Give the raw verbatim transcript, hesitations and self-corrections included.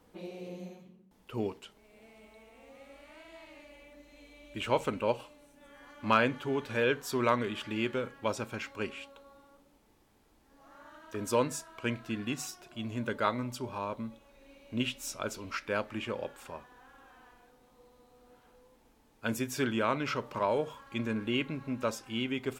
Tod. Ich hoffe doch, mein Tod hält, solange ich lebe, was er verspricht. Denn sonst bringt die List, ihn hintergangen zu haben, nichts als unsterbliche Opfer. Ein sizilianischer Brauch, in den Lebenden das Ewige